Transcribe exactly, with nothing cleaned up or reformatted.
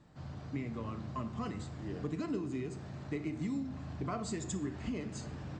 men go un unpunished. Yeah. But the good news is that if you, the Bible says to repent